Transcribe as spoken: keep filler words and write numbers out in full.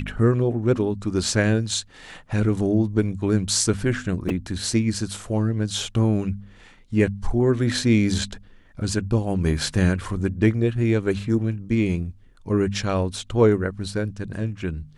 eternal riddle to the sands had of old been glimpsed sufficiently to seize its form and stone, yet poorly seized, as a doll may stand for the dignity of a human being, or a child's toy represent an engine.